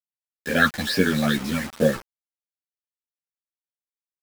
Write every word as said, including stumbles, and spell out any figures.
that I consider like Jim Crow.